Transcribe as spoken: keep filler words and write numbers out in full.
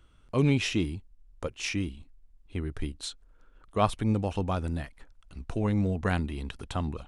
"Only she, but she," he repeats, grasping the bottle by the neck and pouring more brandy into the tumbler.